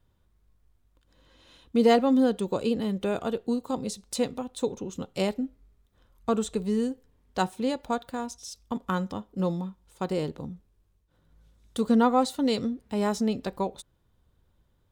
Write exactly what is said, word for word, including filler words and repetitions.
Mit album hedder Du går ind ad en dør, og det udkom i september to tusind og atten, og du skal vide, der er flere podcasts om andre numre fra det album. Du kan nok også fornemme, at jeg er sådan en, der går